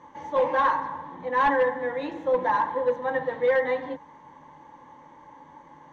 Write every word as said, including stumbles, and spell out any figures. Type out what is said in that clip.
Soldat, in honor of Marie Soldat, who was one of the rare nineteen